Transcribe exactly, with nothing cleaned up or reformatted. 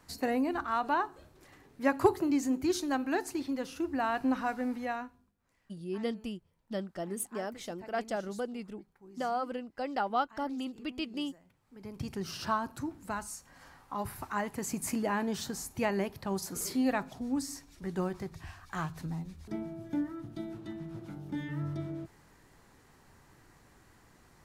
strengen, aber wir gucken diesen Tisch und dann plötzlich in der Schubladen haben wir... ಏನಂತಿ ನನ್ ಕನಸ್ನ್ಯಾಗ ಶಂಕರಾಚಾರ್ಯರು ಬಂದಿದ್ರು. ನಾ ಅವ್ರನ್ನ ಕಂಡು ಅವಾಕಾಗಿ ನಿಂತ್ಬಿಟ್ಟಿದ್ನಿ. Mit dem Titel Chatu, was auf altes sizilianisches Dialekt aus Syrakus bedeutet atmen.